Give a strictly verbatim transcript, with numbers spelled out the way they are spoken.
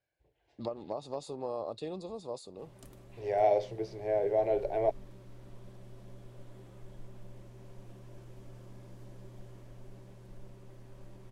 Wann warst, warst du mal Athen und sowas? Warst du, ne? Ja, ist schon ein bisschen her. Wir waren halt einmal.